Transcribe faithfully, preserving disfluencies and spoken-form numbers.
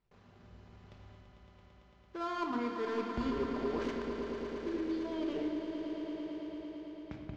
Самые дорогие кошки в мире.